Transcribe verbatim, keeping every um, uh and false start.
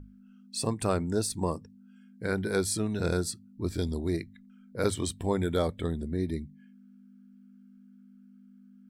sometime this month, and as soon as within the week, as was pointed out during the meeting.